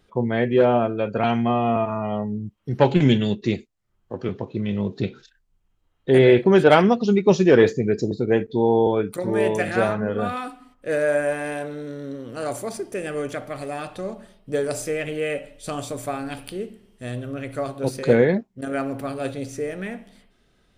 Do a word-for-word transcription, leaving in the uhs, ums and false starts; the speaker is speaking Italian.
commedia al dramma in pochi minuti, proprio in pochi minuti. Eh E beh, come dramma cosa mi consiglieresti invece, visto che è il tuo, il come tuo genere? dramma, ehm, allora forse te ne avevo già parlato della serie Sons of Anarchy, eh, non mi ricordo Ok, se ne avevamo parlato insieme.